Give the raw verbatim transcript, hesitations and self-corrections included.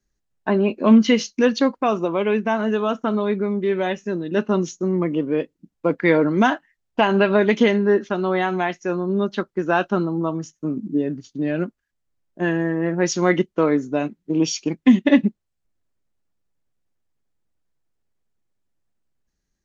Hani onun çeşitleri çok fazla var. O yüzden acaba sana uygun bir versiyonuyla tanıştın mı gibi bakıyorum ben. Sen de böyle kendi sana uyan versiyonunu çok güzel tanımlamışsın diye düşünüyorum. Ee, hoşuma gitti o yüzden ilişkin.